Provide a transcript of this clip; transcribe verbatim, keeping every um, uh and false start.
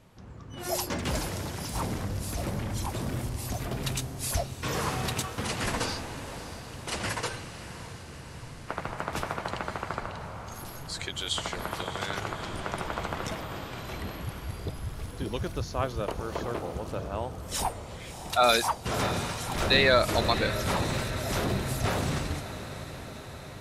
This kid just jumped on me. Dude, look at the size of that first circle. What the hell? Uh, they, uh, oh my bad.